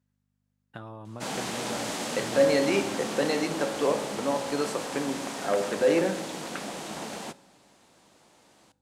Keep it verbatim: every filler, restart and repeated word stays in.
اه، امال بتعمل ايه بقى؟ التانية دي التانية دي انت بتقف، بنقف كده صفين او في دايرة،